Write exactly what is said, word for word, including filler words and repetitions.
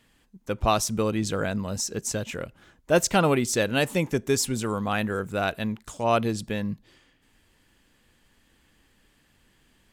the possibilities are endless, et cetera. That's kind of what he said. And I think that this was a reminder of that. And Claude has been